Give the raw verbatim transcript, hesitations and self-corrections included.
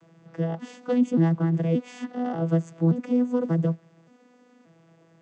Că, continua cu Andrei, vă spun că e vorba de o